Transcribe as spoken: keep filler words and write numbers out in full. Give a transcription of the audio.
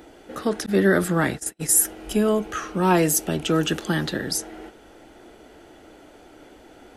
Cultivator of rice, a skill prized by Georgia planters.